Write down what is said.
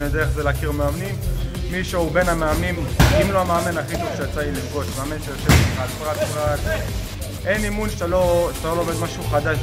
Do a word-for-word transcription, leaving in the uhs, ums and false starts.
הדרך זה להכיר מאמנים, מישהו בין המאמנים, אם לא המאמן הכי טוב שיצא לי לפגוש, מאמן שיושב לך על פרט פרט, אין אימון שאתה לא עובד משהו חדש.